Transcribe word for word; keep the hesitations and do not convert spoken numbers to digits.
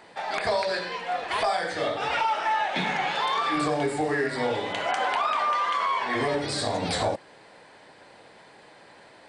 He called it Fire Truck. He was only four years old. And he wrote the song. It's called